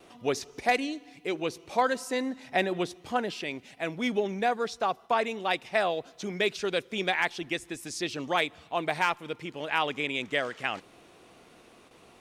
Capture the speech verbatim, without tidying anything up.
was petty, it was partisan, and it was punishing, and we will never stop fighting like hell to make sure that FEMA actually gets this decision right on behalf of the people in Allegheny and Garrett County.